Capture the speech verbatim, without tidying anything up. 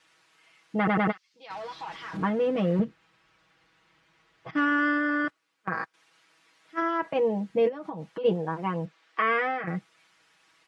นะเดี๋ยวเราขอถามบ้างได้ไหมถ้าถ้าเป็นในเรื่องของกลิ่นละกันอ่า